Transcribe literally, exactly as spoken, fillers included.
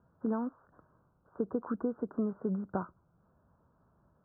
Silence, c'est écouter ce qui ne se dit pas.